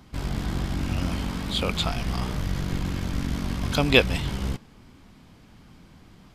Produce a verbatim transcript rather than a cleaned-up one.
Showtime, huh? Come get me.